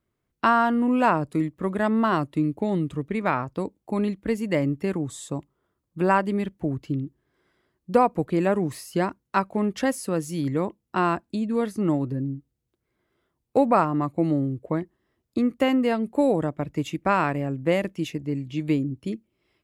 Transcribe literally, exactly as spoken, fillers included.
ha annullato il programmato incontro privato con il presidente russo Vladimir Putin, dopo che la Russia ha concesso asilo a Edward Snowden. Obama, comunque, intende ancora partecipare al vertice del G venti